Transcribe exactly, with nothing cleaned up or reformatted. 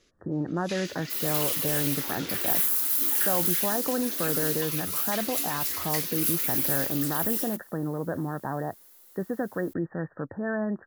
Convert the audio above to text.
Teen mothers are still bearing the brunt of this. So before I go any further, there's an incredible app called Baby Center, and Robin's going to explain a little bit more about it. This is a great resource for parents,